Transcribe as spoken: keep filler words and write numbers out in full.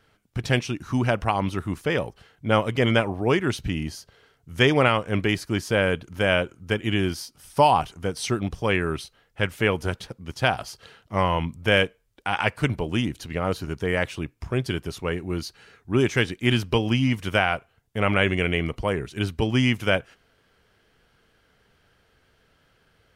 potentially who had problems or who failed. Now, again, in that Reuters piece, they went out and basically said that that it is thought that certain players had failed t- the test. Um, that I-, I couldn't believe, to be honest with you, that they actually printed it this way. It was really a tragedy. It is believed that, and I'm not even going to name the players, it is believed that